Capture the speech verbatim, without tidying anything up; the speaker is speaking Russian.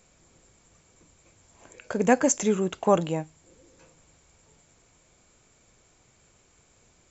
когда кастрируют корги